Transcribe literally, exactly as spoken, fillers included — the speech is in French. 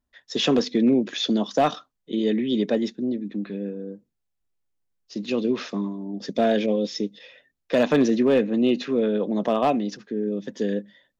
C'est chiant parce que nous, en plus, on est en retard et lui, il est pas disponible. Donc, euh, c'est dur de ouf. Hein. On sait pas, genre, c'est qu'à la fin, il nous a dit, ouais, venez et tout, euh, on en parlera. Mais sauf que, en fait, euh,